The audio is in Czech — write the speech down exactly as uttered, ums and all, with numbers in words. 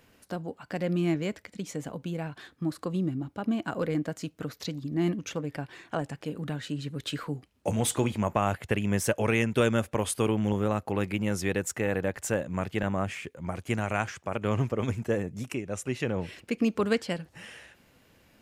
Ústavu Akademie věd, který se zaobírá mozkovými mapami a orientací v prostředí nejen u člověka, ale taky u dalších živočichů. O mozkových mapách, kterými se orientujeme v prostoru, mluvila kolegyně z vědecké redakce Martina Máš, Martina Ráš, pardon, promiňte, díky, naslyšenou. Pěkný podvečer.